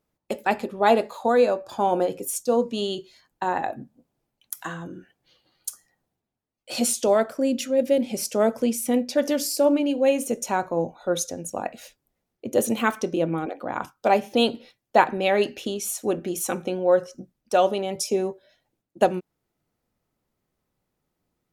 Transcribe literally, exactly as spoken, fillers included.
if I could write a choreo poem and it could still be uh, um, historically driven, historically centered. There's so many ways to tackle Hurston's life. It doesn't have to be a monograph, but I think that married piece would be something worth delving into. The